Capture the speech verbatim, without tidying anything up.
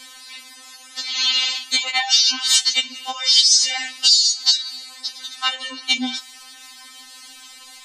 Herrschaft in euch selbst, allen Dingen.